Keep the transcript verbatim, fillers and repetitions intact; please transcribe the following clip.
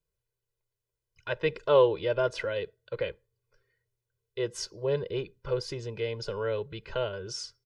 I think, oh, yeah, that's right. Okay. It's win eight postseason games in a row because